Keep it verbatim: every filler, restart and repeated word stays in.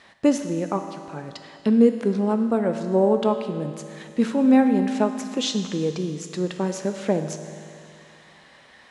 busily occupied amid the lumber of law documents before Marian felt sufficiently at ease to advise her friends